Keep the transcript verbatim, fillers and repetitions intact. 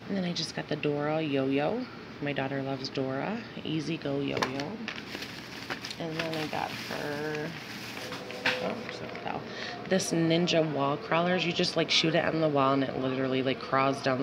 And then I just got the Dora yo-yo. My daughter loves Dora. Easy Go yo-yo. And then I got her, oh, so fell. This Ninja wall crawlers. You just like shoot it on the wall and it literally like crawls down